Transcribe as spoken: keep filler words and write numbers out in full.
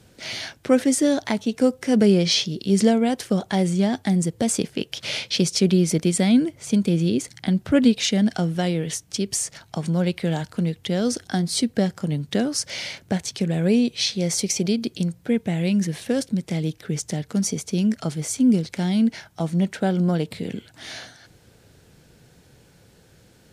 Professor Akiko Kobayashi is laureate for Asia and the Pacific. She studies the design, synthesis, and production of various types of molecular conductors and superconductors. Particularly, she has succeeded in preparing the first metallic crystal consisting of a single kind of neutral molecule.